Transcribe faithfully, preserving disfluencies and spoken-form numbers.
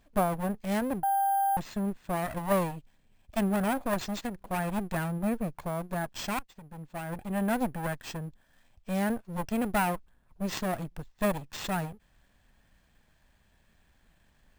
Baldwin and the b*** were soon far away, and when our horses had quieted down, we recalled that shots had been fired in another direction, and, looking about, we saw a pathetic sight.